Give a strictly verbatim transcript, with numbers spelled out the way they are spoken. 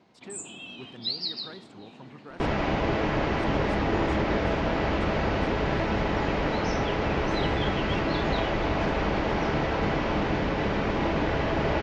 Too, with the Name Your Price tool from Progressive.